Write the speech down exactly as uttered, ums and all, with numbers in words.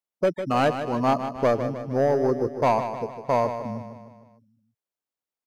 Such nights were not pleasant, nor were the thoughts that caused them